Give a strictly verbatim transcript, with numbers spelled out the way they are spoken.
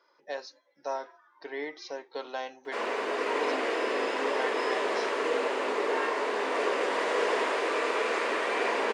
as the great circle line between the present and ends.